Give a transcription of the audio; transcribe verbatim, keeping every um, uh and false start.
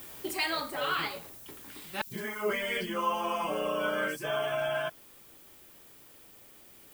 Ten will die. Do it yours.